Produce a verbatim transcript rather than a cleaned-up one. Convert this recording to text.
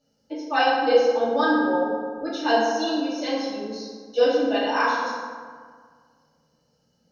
Its fireplace on one wall, which had seen recent use, judging by the ashes